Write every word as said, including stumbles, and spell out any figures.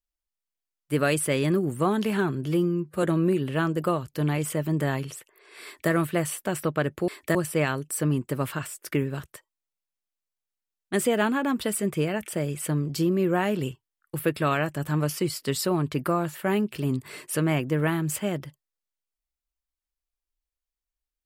Det var i sig en ovanlig handling på de myllrande gatorna i Seven Dials, där de flesta stoppade på sig allt som inte var fastskruvat. Men sedan hade han presenterat sig som Jimmy Riley och förklarat att han var systerson till Garth Franklin som ägde Rams Head.